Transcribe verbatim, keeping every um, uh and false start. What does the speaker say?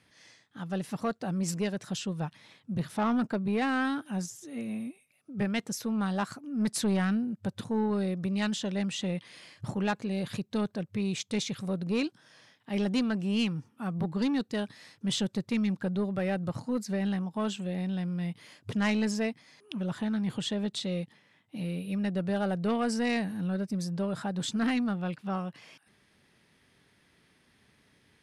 אבל לפחות המסגרת חשובה. בכפר המכבייה, אז באמת עשו מהלך מצוין, פתחו בניין שלם שחולק לכיתות על פי שתי שכבות גיל, הילדים מגיעים, הבוגרים יותר משוטטים עם כדור ביד בחוץ, ואין להם ראש ואין להם פנאי לזה, ולכן אני חושבת שאם נדבר על הדור הזה, אני לא יודעת אם זה דור אחד או שניים, אבל כבר